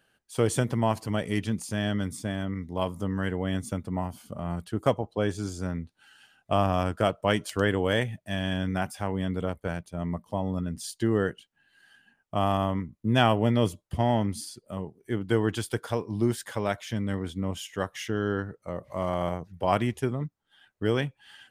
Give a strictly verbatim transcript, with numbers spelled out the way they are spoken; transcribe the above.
So I sent them off to my agent, Sam, and Sam loved them right away and sent them off uh, to a couple places and uh, got bites right away. And that's how we ended up at uh, McClellan and Stewart. Um, now, when those poems, uh, it, they were just a co- loose collection. There was no structure or uh, body to them, really.